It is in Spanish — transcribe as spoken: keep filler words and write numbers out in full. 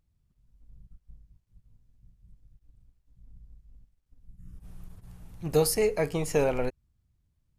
Doce a quince dólares.